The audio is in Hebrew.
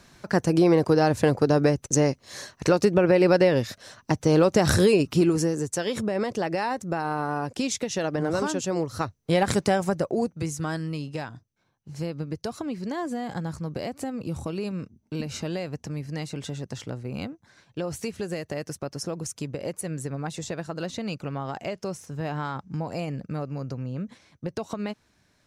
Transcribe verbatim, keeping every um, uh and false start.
את תגיעי מנקודה א' לנקודה ב', זה, את לא תתבלבלי בדרך, את לא תאחרי, כאילו זה, זה צריך באמת לגעת בקישקה של הבן אדם שיושב מולך. יהיה לך יותר ודאות בזמן נהיגה. ובתוך המבנה הזה אנחנו בעצם יכולים לשלב את המבנה של ששת השלבים, להוסיף לזה את האתוס, פאתוס, לוגוס, כי בעצם זה ממש יושב אחד על השני, כלומר האתוס והמוען מאוד מאוד דומים. בתוך המ...